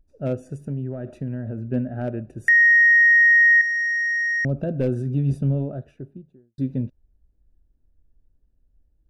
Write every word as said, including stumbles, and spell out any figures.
A system U I tuner has been added to. What that does is give you some little extra features. You can